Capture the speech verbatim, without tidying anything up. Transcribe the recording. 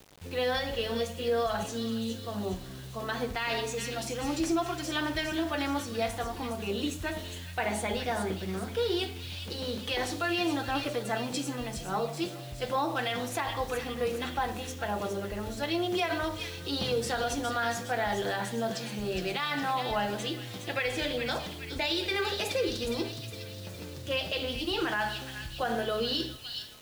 Creo de que un vestido así como con más detalles, eso nos sirve muchísimo porque solamente nos lo ponemos y ya estamos como que listas para salir a donde tenemos que ir y queda súper bien y no tenemos que pensar muchísimo en nuestro outfit. Le podemos poner un saco, por ejemplo, y unas panties para cuando lo queremos usar en invierno y usarlo así nomás para las noches de verano o algo así. Me pareció lindo. De ahí tenemos este bikini, que el bikini en verdad cuando lo vi